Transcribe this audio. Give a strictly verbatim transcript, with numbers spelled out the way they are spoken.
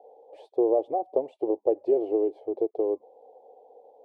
общество важна в том, чтобы поддерживать вот это вот